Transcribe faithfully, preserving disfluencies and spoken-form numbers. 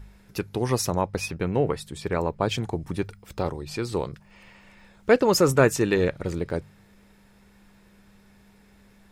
Это тоже сама по себе новость. У сериала «Паченко» будет второй сезон. Поэтому создатели развлекательного